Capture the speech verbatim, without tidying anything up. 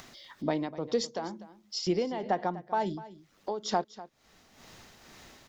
Baina protesta, sirena eta kanpai hots